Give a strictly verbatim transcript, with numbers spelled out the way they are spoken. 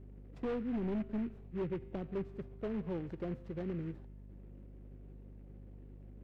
Building an infant, he had established a stronghold against his enemies.